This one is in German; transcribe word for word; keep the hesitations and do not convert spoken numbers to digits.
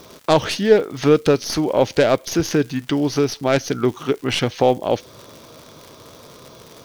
Auch hier wird dazu auf der Abszisse die Dosis meist in logarithmischer Form auf